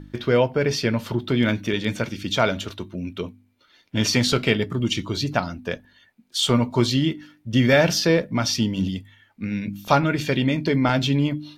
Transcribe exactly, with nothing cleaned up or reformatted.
le tue opere siano frutto di un'intelligenza artificiale a un certo punto, nel senso che le produci così tante, sono così diverse ma simili, mh, fanno riferimento a immagini